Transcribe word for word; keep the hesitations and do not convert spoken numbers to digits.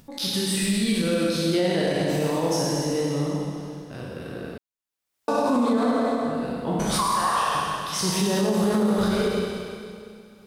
qui te suivent, qui viennent à des conférences, à des événements. Euh, combien, euh, en pourcentage, qui sont finalement vraiment prêts